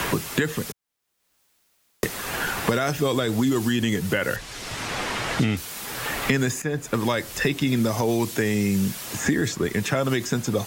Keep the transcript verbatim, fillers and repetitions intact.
look different. But I felt like we were reading it better. Mm. In the sense of like taking the whole thing seriously and trying to make sense of the